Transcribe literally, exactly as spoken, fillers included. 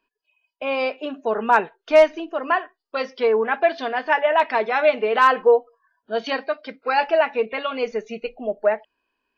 eh, informal. ¿Qué es informal? Pues que una persona sale a la calle a vender algo, ¿no es cierto? Que pueda que la gente lo necesite, como pueda